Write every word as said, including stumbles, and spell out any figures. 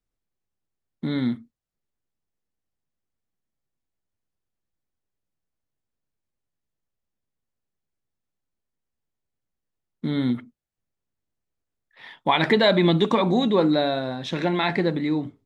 امم. امم. وعلى كده بيمضيكوا عقود ولا شغال معاه كده باليوم؟